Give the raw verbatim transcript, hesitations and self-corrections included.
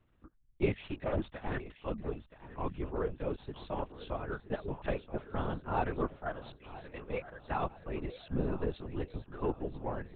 If she goes bad, if she goes bad, I'll give her a dose of soft solder that will take the front out of her frontispiece and make her outplate as smooth as a lick of copal corn.